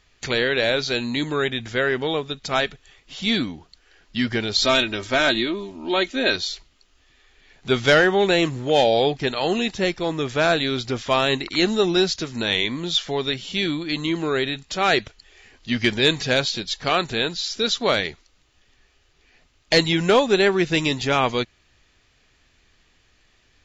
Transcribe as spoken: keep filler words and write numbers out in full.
declared as an enumerated variable of the type hue. You can assign it a value like this. The variable named wall can only take on the values defined in the list of names for the hue enumerated type. You can then test its contents this way. And you know that everything in Java